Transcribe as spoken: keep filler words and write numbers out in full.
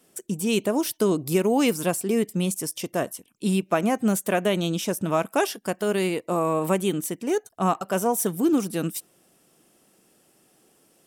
идеей того, что герои взрослеют вместе с читателем. И, понятно, страдания несчастного Аркаши, который э, в одиннадцать лет э, оказался вынужден